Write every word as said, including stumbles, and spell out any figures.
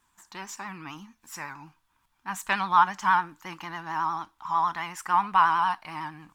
disowned me. So I spent a lot of time thinking about holidays gone by and